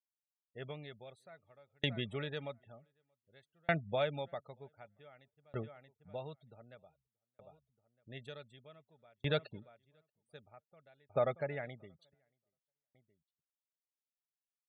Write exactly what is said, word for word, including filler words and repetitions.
ଏବଂ ଏ ବର୍ଷା ଘଡ଼ଘଡ଼ି ବିଜୁଳିରେ ମଧ୍ୟ ରେଷ୍ଟୁରାଣ୍ଟ ବୟ ମୋ ପାଖକୁ ଖାଦ୍ୟ ଆଣିଥିବାରୁ ବହୁତ ଧନ୍ୟବାଦ। ନିଜର ଜୀବନକୁ ବାଜି ରଖି ସେ ଭାତ ଡାଲି ତରକାରୀ ଆଣି ଦେଇଛି।